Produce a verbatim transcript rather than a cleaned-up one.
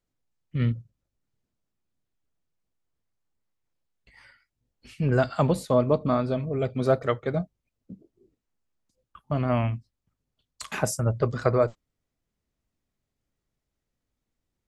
مم. لا بص، هو البطنة زي ما بقول لك مذاكرة وكده. أنا حاسس إن الطب خد وقت